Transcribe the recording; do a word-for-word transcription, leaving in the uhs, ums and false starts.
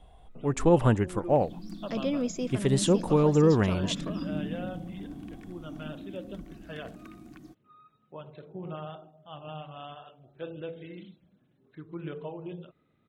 or twelve hundred for all. I didn't receive if it is so coiled or arranged,